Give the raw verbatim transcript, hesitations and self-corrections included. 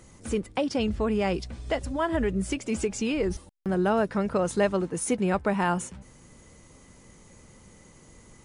Since eighteen forty-eight, that's one hundred sixty-six years, on the lower concourse level of the Sydney Opera House.